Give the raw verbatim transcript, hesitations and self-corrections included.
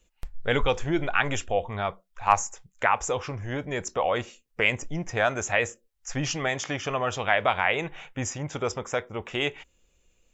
Weil du gerade Hürden angesprochen hast, gab es auch schon Hürden jetzt bei euch Bands intern, das heißt zwischenmenschlich schon einmal so Reibereien, bis hin zu, dass man gesagt hat, okay,